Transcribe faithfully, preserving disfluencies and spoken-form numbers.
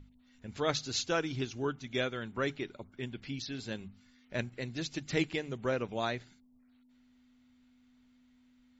And for us to study His Word together and break it up into pieces and, and, and just to take in the bread of life.